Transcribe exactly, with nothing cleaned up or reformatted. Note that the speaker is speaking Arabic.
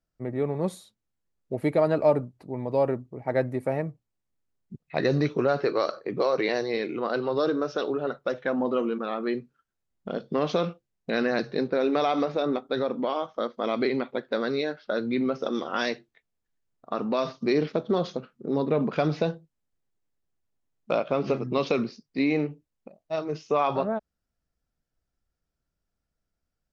مليون ونص. وفي كمان الارض والمضارب والحاجات دي، فاهم؟ الحاجات دي كلها تبقى ايجار يعني. الم- المضارب مثلا قول هنحتاج كام مضرب للملعبين؟ اتناشر. يعني هت... انت الملعب مثلا محتاج أربعة، ففي ملعبين محتاج تمانية، فهتجيب مثلا معاك أربعة سبير، ف اتناشر المضرب بخمسة، فخمسة في مم. اتناشر بستين. آه، مش صعبة. تمام.